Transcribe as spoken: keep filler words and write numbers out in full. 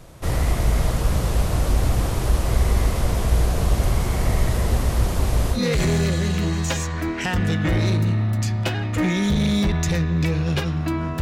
Yes, have the great pretender.